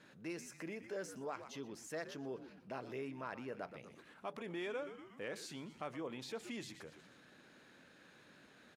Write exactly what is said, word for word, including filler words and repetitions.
descritas no artigo sétimo da Lei Maria da Penha. A primeira é, sim, a violência física.